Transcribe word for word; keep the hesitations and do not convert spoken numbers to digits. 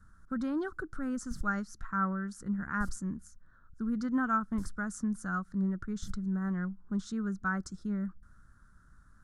For Daniel could praise his wife's powers in her absence, though he did not often express himself in an appreciative manner when she was by to hear.